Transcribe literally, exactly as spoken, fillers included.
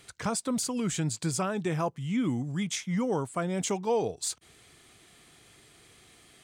custom solutions designed to help you reach your financial goals.